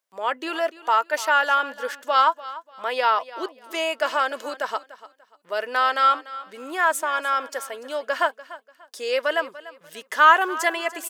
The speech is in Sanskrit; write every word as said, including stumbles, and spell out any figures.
माड्युलर्-पाकशालां दृष्ट्वा मया उद्वेगः अनुभूतः। वर्णानां, विन्यासानां च संयोगः केवलं विकारं जनयति स्म।